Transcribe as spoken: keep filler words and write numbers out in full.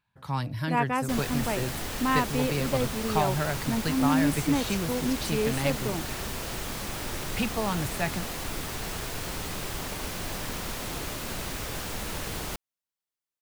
calling hundreds of witnesses that will be able to call her a complete liar because she was his chief enabler. People on the second